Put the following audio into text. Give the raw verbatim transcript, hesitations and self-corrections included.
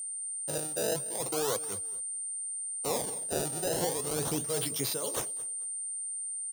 Oh, uh, did you have a very cool project yourself?